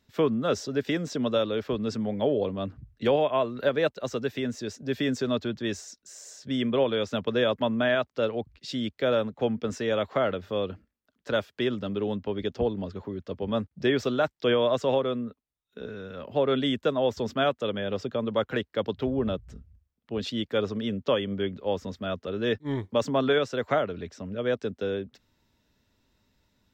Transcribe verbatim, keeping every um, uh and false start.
funnits, och det finns ju modeller, det funnits i många år, men jag har all, jag vet, alltså det finns ju, det finns ju naturligtvis svinbra lösningar på det, att man mäter och kikaren kompenserar själv för träffbilden beroende på vilket håll man ska skjuta på, men det är ju så lätt att göra, alltså har du en Uh, har du en liten avståndsmätare med dig, så kan du bara klicka på tornet på en kikare som inte har inbyggd avståndsmätare. Det är mm. bara som man löser det själv liksom. Jag vet inte.